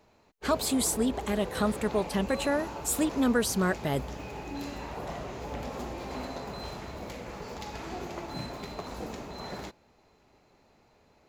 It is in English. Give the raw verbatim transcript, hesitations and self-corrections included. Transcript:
Helps you sleep at a comfortable temperature? Sleep Number Smart Bed.